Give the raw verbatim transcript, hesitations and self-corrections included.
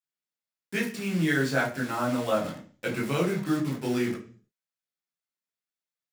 Fifteen years after nine eleven, a devoted group of believers